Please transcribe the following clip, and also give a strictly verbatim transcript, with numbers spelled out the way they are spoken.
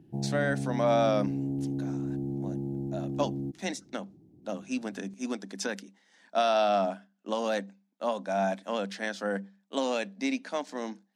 Transferred from uh, God, what? Uh, oh, Penn. No, no, he went to he went to Kentucky. Uh, Lord, oh God, oh transfer. Lord, did he come from?